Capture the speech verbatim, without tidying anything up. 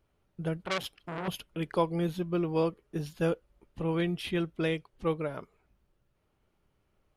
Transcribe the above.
The Trust's most recognizable work is the Provincial Plaque Programme.